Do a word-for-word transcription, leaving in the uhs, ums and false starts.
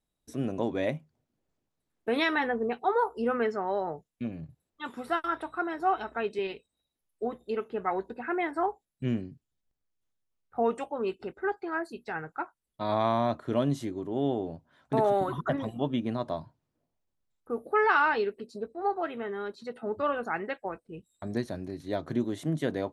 쏟는 거 왜? 왜냐면은 그냥 어머 이러면서 응, 그냥 불쌍한 척 하면서 약간 이제 옷 이렇게 막 어떻게 하면서 응. 더 조금 이렇게 플러팅 할 수 있지 않을까? 아, 그런 식으로. 근데 그것도 어, 하나의 안, 방법이긴 하다. 그 콜라 이렇게 진짜 뿜어버리면은 진짜 정 떨어져서 안 될 것 같아. 안 되지, 안 되지. 야, 그리고 심지어 내가